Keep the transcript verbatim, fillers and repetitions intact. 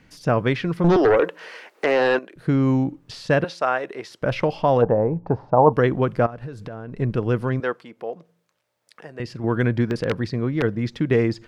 salvation from the Lord, and who set aside a special holiday to celebrate what God has done in delivering their people. And they said, we're going to do this every single year. These two days